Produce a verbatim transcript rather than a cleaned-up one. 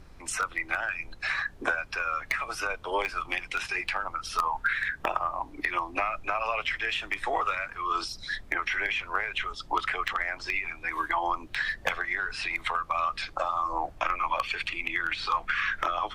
in seventy-nine that uh, Cobazat boys have made it to state tournaments. So, um, you know, not not a lot of tradition before that. It was, you know, tradition rich was, was Coach Ramsey, and they were going every year, it seemed, for about, uh, I don't know, about fifteen years. So uh,